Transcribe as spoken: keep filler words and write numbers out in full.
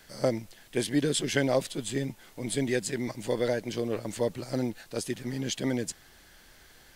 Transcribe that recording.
das wieder so schön aufzuziehen und sind jetzt eben am Vorbereiten schon oder am Vorplanen, dass die Termine stimmen jetzt.